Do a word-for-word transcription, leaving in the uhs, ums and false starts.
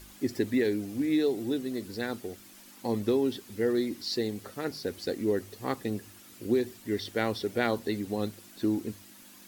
is to be a real living example on those very same concepts that you are talking with your spouse about, that you want to